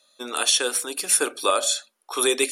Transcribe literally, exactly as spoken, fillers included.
aşağısındaki Sırplar, kuzeydeki